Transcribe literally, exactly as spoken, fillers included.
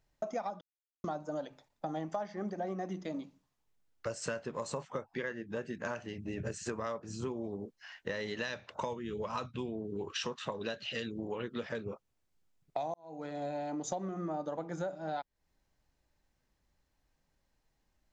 دلوقتي عقده مع الزمالك، فما ينفعش يمضي لاي نادي تاني. بس هتبقى صفقة كبيرة للنادي الأهلي إن يبقى زيزو معاه. زيزو يعني لاعب قوي وعنده شوط فاولات حلو ورجله حلوة. اه ومصمم ضربات جزاء